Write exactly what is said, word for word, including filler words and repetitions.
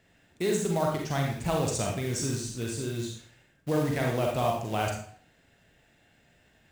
Is the market trying to tell us something? This is this is where we kind of left off the last